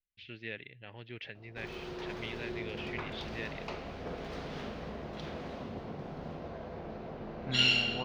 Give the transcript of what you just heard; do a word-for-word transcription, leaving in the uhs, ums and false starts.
世界里，然后就沉浸在沉迷在这个虚拟世界里。嗯，我